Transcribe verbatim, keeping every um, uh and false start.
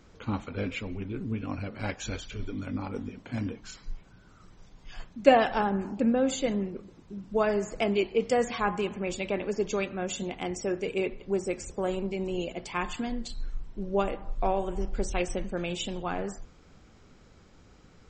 confidential. We did, we don't have access to them. They're not in the appendix. The um, the motion was, and it, it does have the information. Again, it was a joint motion, and so the, it was explained in the attachment what all of the precise information was.